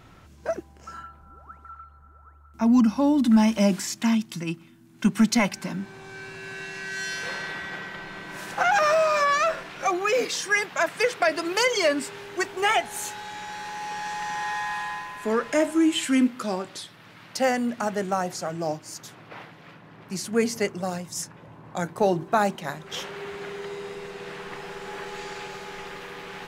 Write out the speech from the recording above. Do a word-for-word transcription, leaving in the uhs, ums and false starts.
I would hold my eggs tightly to protect them. Ah! We shrimp are fished by the millions with nets. For every shrimp caught, ten other lives are lost. These wasted lives are called bycatch.